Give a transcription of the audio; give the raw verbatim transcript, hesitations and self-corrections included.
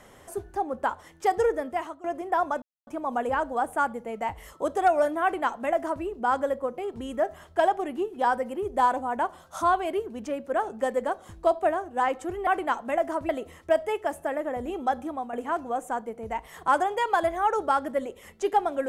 ಸುತ್ತಮುತ್ತ ಚದುರದಂತೆ ಹಗುರದಿಂದ ಮಧ್ಯಮ ಮಳೆಯಾಗುವ ಸಾಧ್ಯತೆ ಇದೆ. ಉತ್ತರ ಒಳನಾಡಿನ ಬೆಳಗಾವಿ, ಬಾಗಲಕೋಟೆ, ಬೀದರ್, ಕಲಬುರಗಿ, ಯಾದಗಿರಿ, ಧಾರವಾಡ, ಹಾವೇರಿ, ವಿಜಯಪುರ, ಗದಗ, ಕೊಪ್ಪಳ, ರಾಯಚೂರು ನಾಡಿನ ಬೆಳಗಾವಿಯಲ್ಲಿ ಪ್ರತ್ಯೇಕ ಸ್ಥಳಗಳಲ್ಲಿ ಮಧ್ಯಮ ಮಳೆಯಾಗುವ ಸಾಧ್ಯತೆ ಇದೆ. ಅದರಂತೆ ಮಲೆನಾಡು ಭಾಗದಲ್ಲಿ ಚಿಕ್ಕಮಗಳೂರು